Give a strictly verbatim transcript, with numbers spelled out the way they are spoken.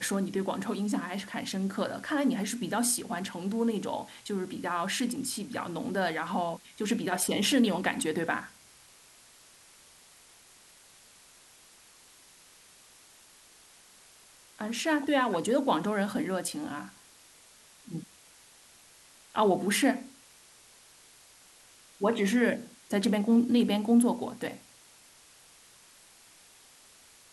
说你对广州印象还是很深刻的，看来你还是比较喜欢成都那种，就是比较市井气比较浓的，然后就是比较闲适那种感觉，对吧？啊，是啊，对啊，我觉得广州人很热情啊。嗯，啊，我不是，我只是在这边工那边工作过，对。